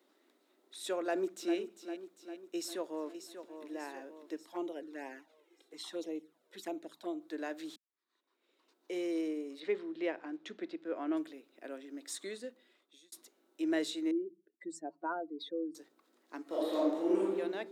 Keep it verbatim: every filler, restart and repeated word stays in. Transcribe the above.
sur l'amitié et sur, et sur la, de prendre la, les choses les plus importantes de la vie. Et je vais vous lire un tout petit peu en anglais. Alors, je m'excuse. Juste imaginez que ça parle des choses importantes pour nous. Il y en a